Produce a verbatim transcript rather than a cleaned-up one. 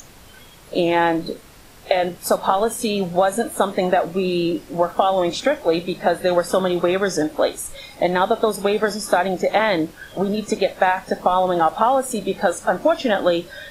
And and so policy wasn't something that we were following strictly because there were so many waivers in place. And now that those waivers are starting to end, we need to get back to following our policy because, unfortunately,